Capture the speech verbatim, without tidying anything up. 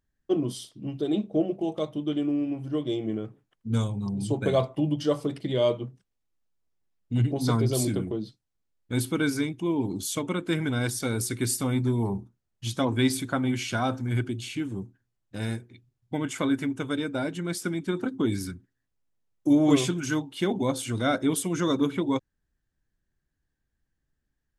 anos, não tem nem como colocar tudo ali no, no videogame, né? Não, não, Se não for tem. pegar tudo que já foi criado, Uhum. com Não, certeza é muita impossível. coisa. Mas, por exemplo, só para terminar essa, essa questão aí do, de talvez ficar meio chato, meio repetitivo, é, como eu te falei, tem muita variedade, mas também tem outra coisa. O Ah, estilo de jogo que eu gosto de jogar, eu sou um jogador que eu gosto